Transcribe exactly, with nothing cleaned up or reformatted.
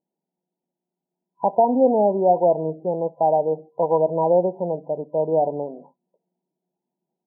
A cambio no había guarniciones árabes o gobernadores en el territorio armenio.